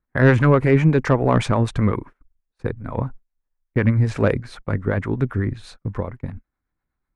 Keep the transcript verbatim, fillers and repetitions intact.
"There's no occasion to trouble ourselves to move," said Noah, getting his legs by gradual degrees abroad again.